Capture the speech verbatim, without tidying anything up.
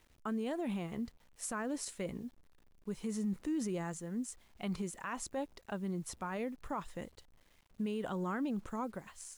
On the other hand, Silas Finn, with his enthusiasms and his aspect of an inspired prophet, made alarming progress.